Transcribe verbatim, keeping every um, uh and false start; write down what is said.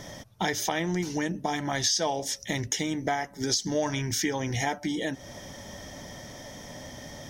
I finally went by myself and came back this morning feeling happy and